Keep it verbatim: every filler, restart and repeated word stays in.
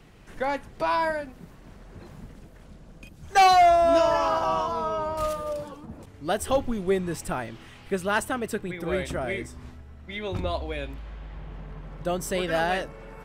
Guys, Byron! No! No! Let's hope we win this time. Because last time it took me we three win. tries. We, we will not win. Don't say that. Win.